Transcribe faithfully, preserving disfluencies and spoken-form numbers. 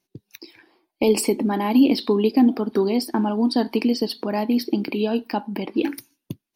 El setmanari es publica en portuguès amb alguns articles esporàdics en crioll capverdià.